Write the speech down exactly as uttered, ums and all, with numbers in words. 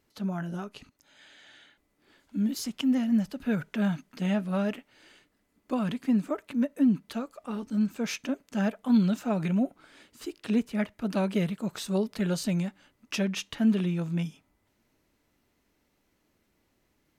til morgen i dag. Musikken dere nettopp hørte, det var bare kvinnefolk, med unntak av den første, der Anne Fagermo fikk litt hjelp av Dag Erik Oksvold til å synge Judge Tenderly of Me.